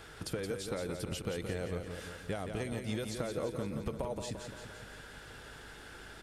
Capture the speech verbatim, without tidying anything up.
twee wedstrijden te bespreken hebben. Ja, brengen die wedstrijden ook een bepaalde situatie.